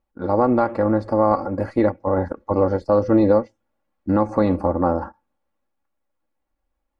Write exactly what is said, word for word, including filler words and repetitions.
La banda, que aún estaba de gira por, por los Estados Unidos, no fue informada.